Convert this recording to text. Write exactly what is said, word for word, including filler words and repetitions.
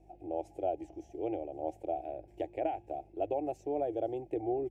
nostra discussione o la nostra eh, chiacchierata. La donna sola è veramente molto